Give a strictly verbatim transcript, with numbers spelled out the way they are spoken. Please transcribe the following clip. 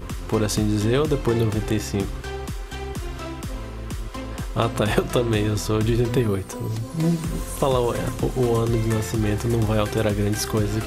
por assim dizer, ou depois de noventa e cinco? Ah tá, eu também, eu sou de oitenta e oito. Vou falar o, o, o ano de nascimento não vai alterar grandes coisas aqui.